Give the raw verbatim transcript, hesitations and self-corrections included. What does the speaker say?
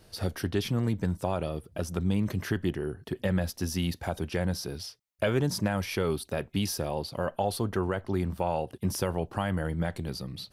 have traditionally been thought of as the main contributor to M S disease pathogenesis, evidence now shows that B cells are also directly involved in several primary mechanisms.